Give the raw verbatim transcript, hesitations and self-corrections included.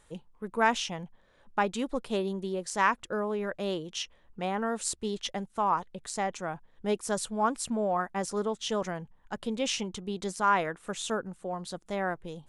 regression by duplicating the exact earlier age, manner of speech and thought, et cetera, makes us once more, as little children, a condition to be desired for certain forms of therapy.